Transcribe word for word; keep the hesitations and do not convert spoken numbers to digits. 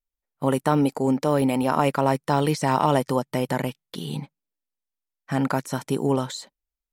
Oli tammikuun toinen ja aika laittaa lisää aletuotteita rekkiin. Hän katsahti ulos.